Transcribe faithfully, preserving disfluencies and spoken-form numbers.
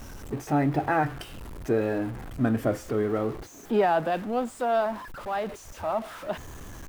It's Time to Act uh, manifesto you wrote. Yeah, that was uh, quite tough.